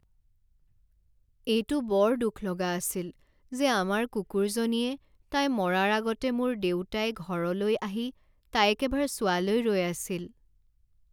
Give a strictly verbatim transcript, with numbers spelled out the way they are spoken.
এইটো বৰ দুখ লগা আছিল যে আমাৰ কুকুৰজনীয়ে তাই মৰাৰ আগতে মোৰ দেউতাই ঘৰলৈ আহি তাইক এবাৰ চোৱালৈ ৰৈ আছিল।